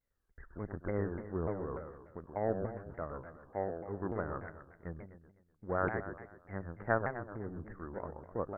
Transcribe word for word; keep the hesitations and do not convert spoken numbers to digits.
When the day will, when all mankind, all overbound, and wagging and carrying him through on foot.